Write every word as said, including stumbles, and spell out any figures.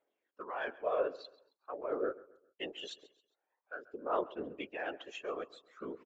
The ride was, however, interesting, as the mountain began to show its true